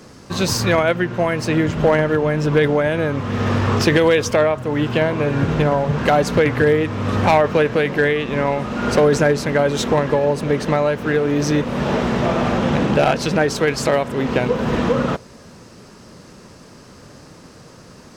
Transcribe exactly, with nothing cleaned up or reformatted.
It's just, you know, every point's a huge point, every win's a big win, and it's a good way to start off the weekend. And, you know, guys played great, power play played great, you know, it's always nice when guys are scoring goals. It makes my life real easy, and uh, it's just a nice way to start off the weekend.